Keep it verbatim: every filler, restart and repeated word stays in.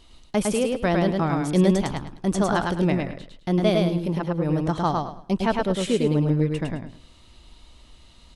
I stay at the Brandon Arms in the town until after the marriage, and then you can have a room at the hall and capital shooting when we return.